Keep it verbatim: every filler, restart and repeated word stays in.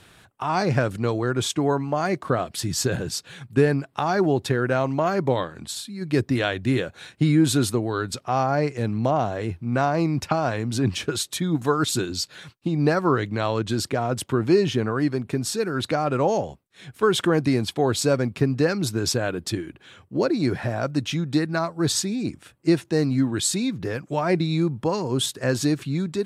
I have nowhere to store my crops, he says. Then I will tear down my barns. You get the idea. He uses the words I and my nine times in just two verses. He never acknowledges God's provision or even considers God at all. First Corinthians four seven condemns this attitude. What do you have that you did not receive? If then you received it, why do you boast as if you did